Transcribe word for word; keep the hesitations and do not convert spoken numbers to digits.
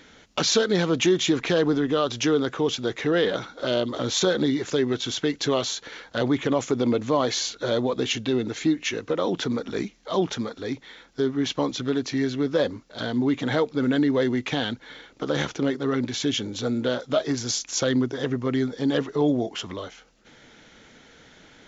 I certainly have a duty of care with regard to during the course of their career, um, and certainly if they were to speak to us, uh, we can offer them advice uh, what they should do in the future. But ultimately, ultimately, the responsibility is with them. Um, we can help them in any way we can, but they have to make their own decisions, and uh, that is the same with everybody in, in every, all walks of life.